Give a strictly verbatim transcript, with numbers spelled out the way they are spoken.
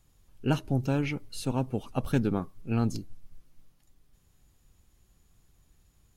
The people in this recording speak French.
L'arpentage sera pour après-demain, lundi.